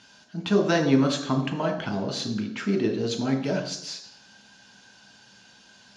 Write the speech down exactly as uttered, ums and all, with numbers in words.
Until then you must come to my palace and be treated as my guests."